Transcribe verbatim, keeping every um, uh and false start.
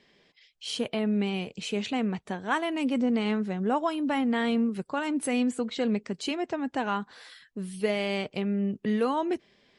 שהם, שיש להם מטרה לנגד עיניהם, והם לא רואים בעיניים, וכל האמצעים סוג של מקדשים את המטרה, והם לא